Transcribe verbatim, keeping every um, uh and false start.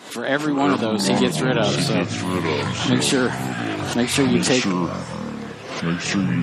For every one of those he gets rid of, so make sure, make sure you take.